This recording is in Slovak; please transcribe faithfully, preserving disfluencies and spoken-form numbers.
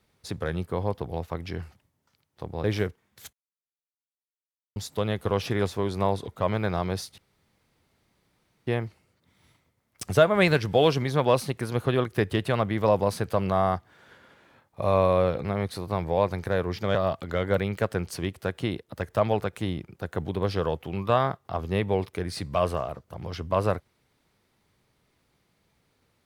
si pre nikoho, to bolo fakt, že to bolo, že to nejak rozšíril svoju znalosť o Kamenné námestie. Zaujímavé ináč bolo, že my sme vlastne, keď sme chodili k tej tete, ona bývala vlastne tam na, uh, neviem, jak sa to tam volá, ten kraj Ružinové a Gagarinka, ten cvik taký, a tak tam bol taký, taká budova, že rotunda a v nej bol kedysi bazár. Tam bol, že bazár